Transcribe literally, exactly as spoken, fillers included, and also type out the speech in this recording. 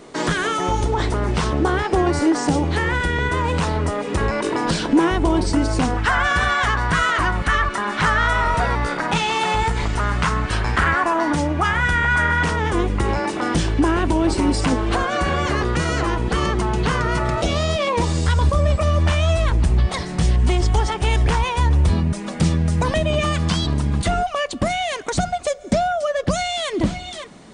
Oh, my voice is so high. My voice is so high, high, high, high. And I don't know why. My voice is so high.